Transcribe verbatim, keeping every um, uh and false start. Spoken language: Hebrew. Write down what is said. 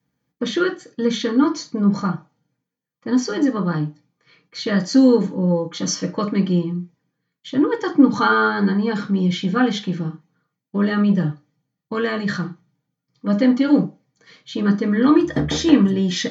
פשוט לשנות תנוחה. תנסו את זה בבית. כשעצוב או כשהספקות מגיעים, שנו את התנוחה נניח מישיבה לשכיבה, או לעמידה, או להליכה. ואתם תראו שאם אתם לא מתעקשים להישאר